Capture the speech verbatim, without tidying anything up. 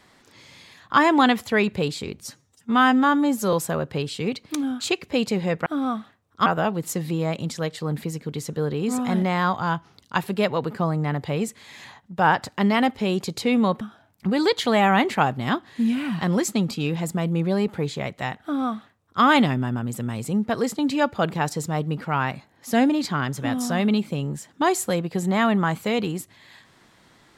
I am one of three pea shoots. My mum is also a pea shoot, oh. chickpea to her brother, oh. brother with severe intellectual and physical disabilities, right. and now uh, I forget what we're calling nana peas, but a nana pea to two more. We're literally our own tribe now. Yeah. And listening to you has made me really appreciate that. Oh. I know my mum is amazing, but listening to your podcast has made me cry so many times about oh. so many things, mostly because now in my thirties,